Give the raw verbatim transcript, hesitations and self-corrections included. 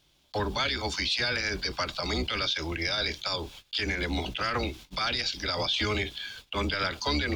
por varios oficiales del Departamento de la Seguridad del Estado, quienes le mostraron varias grabaciones donde Alarcón denunció